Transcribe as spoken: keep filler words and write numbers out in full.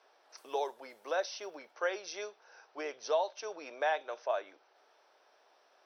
Lord, we bless you, we praise you, we exalt you, we magnify you.